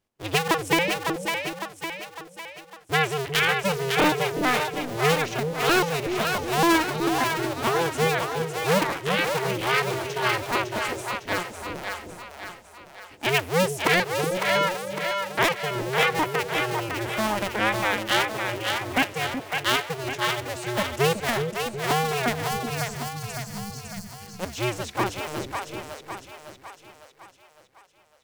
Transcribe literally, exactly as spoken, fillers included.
You get what I'm saying? I'm saying? I'm saying? I'm saying? There's an active movement now in Russian music. Actually having a trap practice. And if we stop this house, I can never forget what the hell the ever, ever, ever did. We're actively trying to pursue a deeper, deeper, holier, holier. With Jesus Christ, Jesus Christ, Jesus Christ, Jesus Christ.